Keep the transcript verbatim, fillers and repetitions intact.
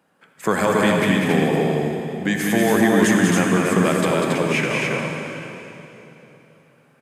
for helping people before he was remembered for that television show.